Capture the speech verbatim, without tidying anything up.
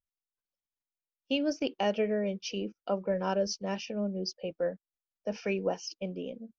He was the editor-in-chief of Grenada's national newspaper, "The Free West Indian".